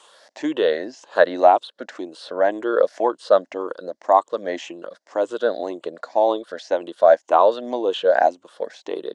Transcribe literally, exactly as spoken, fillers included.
Two days had elapsed between the surrender of Fort Sumter and the proclamation of President Lincoln calling for seventy-five thousand militia as before stated.